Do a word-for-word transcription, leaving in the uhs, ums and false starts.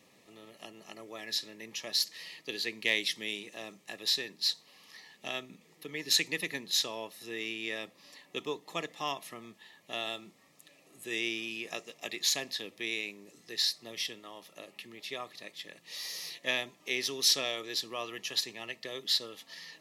and an, an awareness and an interest that has engaged me um, ever since. Um, for me, the significance of the uh, the book, quite apart from um, the at, the at its centre being this notion of uh, community architecture, um, is also, there's a rather interesting anecdotes of